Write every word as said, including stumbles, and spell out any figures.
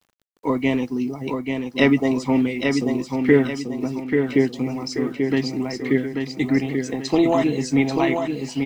organically, like organically, everything is homemade. Everything so is homemade. Pure, everything so is like pure, pure twenty-one, pure, pure, basically like pure ingredients. And twenty-one is meaning like